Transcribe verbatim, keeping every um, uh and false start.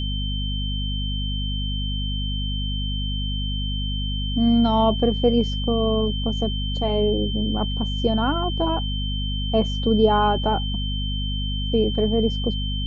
No, preferisco cose, cioè, appassionata e studiata. Sì, preferisco